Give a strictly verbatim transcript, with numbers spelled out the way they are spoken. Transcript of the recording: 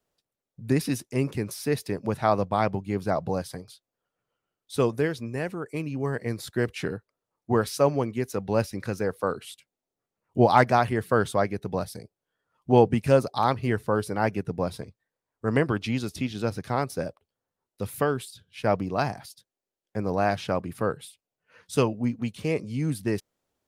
this is inconsistent with how the Bible gives out blessings. So there's never anywhere in Scripture where someone gets a blessing because they're first. Well, I got here first, so I get the blessing. Well, because I'm here first and I get the blessing. Remember, Jesus teaches us a concept. The first shall be last, and the last shall be first. So we, we can't use this